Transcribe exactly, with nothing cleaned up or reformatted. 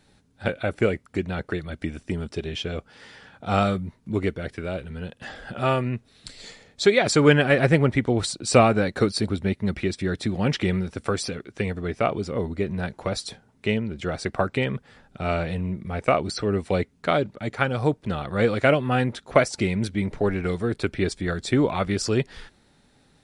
I, I feel like good, not great might be the theme of today's show. Um, we'll get back to that in a minute. Um, so yeah, so when I, I think when people saw that Coatsink was making a P S V R two launch game, that the first thing everybody thought was, oh, we're getting that Quest game, the Jurassic Park game. Uh, and my thought was sort of like, God, I kind of hope not, right? Like, I don't mind Quest games being ported over to P S V R two, obviously.